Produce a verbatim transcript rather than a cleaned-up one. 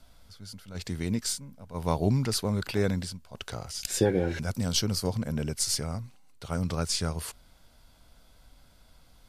Das wissen vielleicht die wenigsten, aber warum, das wollen wir klären in diesem Podcast. Sehr gerne. Wir hatten ja ein schönes Wochenende letztes Jahr, dreiunddreißig Jahre